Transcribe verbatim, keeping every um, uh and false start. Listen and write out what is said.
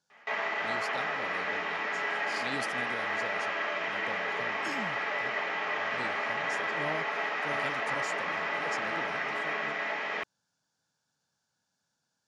Men just där var det väldigt... Men just den här grejen så här, så när de kommer... Det är hemskt. Ja, man kan inte trösta med henne. Liksom, det går inte.